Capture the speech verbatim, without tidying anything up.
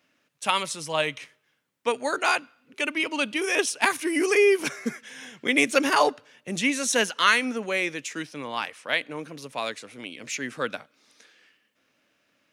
Thomas is like, but we're not going to be able to do this after you leave. We need some help. And Jesus says, I'm the way, the truth, and the life, right? No one comes to the Father except for me. I'm sure you've heard that.